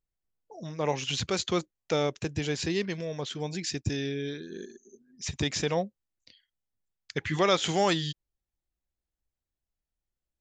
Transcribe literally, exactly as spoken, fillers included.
On- Alors, je ne sais pas si toi, tu as peut-être déjà essayé, mais moi, on m'a souvent dit que c'était c'était excellent. Et puis voilà, souvent, ils...